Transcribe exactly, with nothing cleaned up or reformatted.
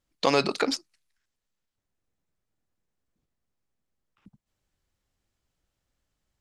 T'en as d'autres comme ça?